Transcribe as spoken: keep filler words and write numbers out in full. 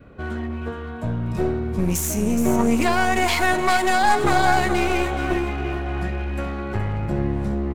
misimu ya rehema na amani.